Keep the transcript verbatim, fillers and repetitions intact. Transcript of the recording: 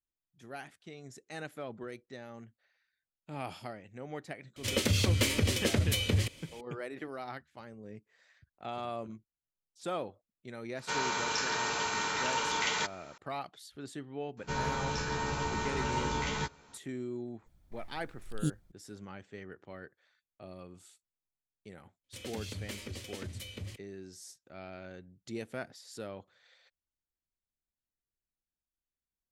DraftKings N F L breakdown. Oh, all right. No more technical difficulties. We're ready to rock finally. Um, so, you know, yesterday we broke down uh, props for the Super Bowl, but now we're getting into what I prefer. This is my favorite part of, you know, sports, fantasy sports, is uh, D F S. So